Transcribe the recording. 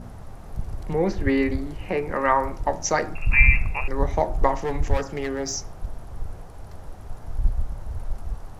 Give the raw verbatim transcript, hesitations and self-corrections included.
Most really hang around outside the hot bathroom for mirrors.